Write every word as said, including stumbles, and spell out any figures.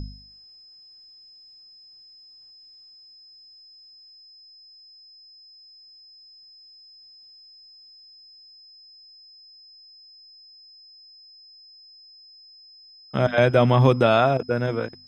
É, dá uma rodada, né, velho?